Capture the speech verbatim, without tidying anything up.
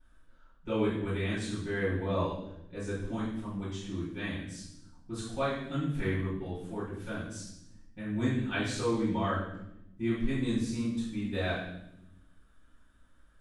though it would answer very well as a point from which to advance, was quite unfavorable for defense, and when I so remarked, the opinion seemed to be that